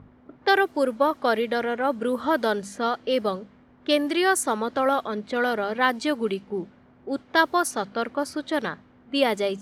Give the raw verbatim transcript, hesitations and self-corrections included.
ଉତ୍ତର ପୂର୍ବ କରିଡରର ବୃହଦ୍ ଅଂଶ ଏବଂ କେନ୍ଦ୍ରୀୟ ସମତଳ ଅଞ୍ଚଳର ରାଜ୍ୟଗୁଡ଼ିକୁ ଉତ୍ତାପ ସତର୍କ ସୂଚନା ଦିଆଯାଇଛି।